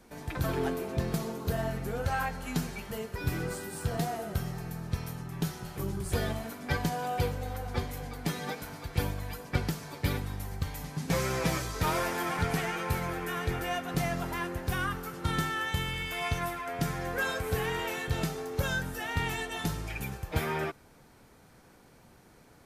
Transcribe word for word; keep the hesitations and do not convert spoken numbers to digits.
I didn't know that a girl like you could make me so sad. Rosanna.